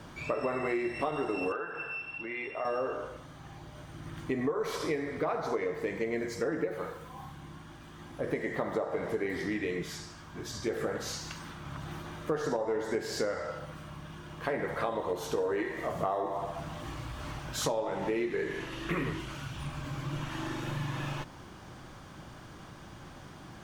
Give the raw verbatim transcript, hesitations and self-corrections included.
But when we ponder the Word, we are immersed in God's way of thinking, and it's very different. I think it comes up in today's readings, this difference. First of all, there's this uh, kind of comical story about Saul and David.